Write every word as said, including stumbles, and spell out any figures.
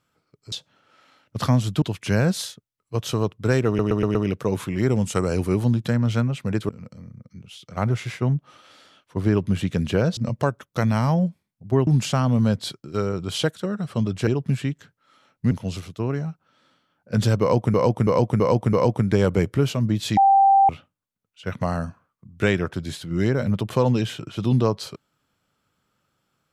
Dat gaan ze doen of jazz. Wat ze wat breder willen profileren. Want ze hebben heel veel van die themazenders. Maar dit wordt een radiostation voor wereldmuziek en jazz. Een apart kanaal. We doen samen met uh, de sector van de wereldmuziek. Conservatoria. En ze hebben ook een, ook een, ook een, ook een, ook een D A B plus ambitie. Zeg maar breder te distribueren. En het opvallende is, ze doen dat